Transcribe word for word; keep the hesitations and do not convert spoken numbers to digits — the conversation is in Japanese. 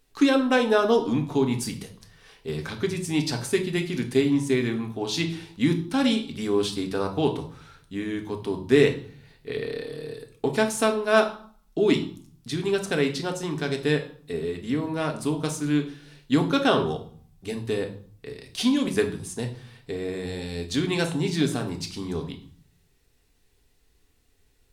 クヤンライナーの運航について、えー、確実に着席できる定員制で運航し、ゆったり利用していただこうということで、えー、お客さんが多いじゅうにがつからいちがつにかけて、えー、利用が増加するよっかかんを限定、えー、金曜日全部ですね、えー、じゅうにがつにじゅうさんにち金曜日、